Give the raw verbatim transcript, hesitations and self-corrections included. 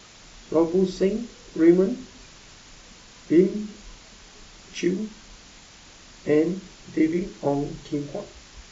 Rabu Singh, Raymond, Lim Chew, and David Ong Kim Huat.